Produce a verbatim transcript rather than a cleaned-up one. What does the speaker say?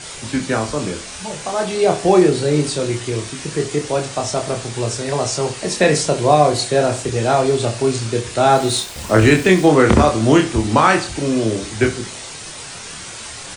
O que tem relação mesmo. Bom, falar de apoios aí, senhor Liqueu, o que, que o P T pode passar para a população em relação à esfera estadual, à esfera federal e os apoios dos deputados? A gente tem conversado muito mais com o deputado.